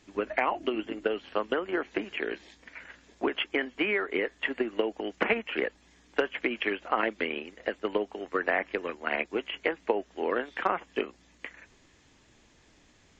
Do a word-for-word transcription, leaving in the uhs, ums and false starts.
without losing those familiar features which endear it to the local patriot. Such features, I mean, as the local vernacular language and folklore and costume.